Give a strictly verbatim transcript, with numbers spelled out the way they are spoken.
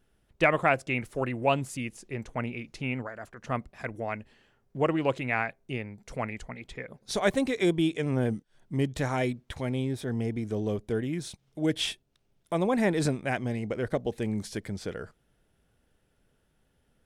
Democrats gained forty-one seats in twenty eighteen, right after Trump had won. What are we looking at in twenty twenty-two? So I think it would be in the mid to high twenties or maybe the low thirties, which on the one hand isn't that many, but there are a couple things to consider.